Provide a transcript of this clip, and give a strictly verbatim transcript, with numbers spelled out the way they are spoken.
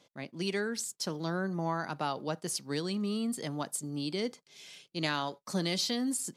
right? Leaders to learn more about what this really means and what's needed. You know, clinicians,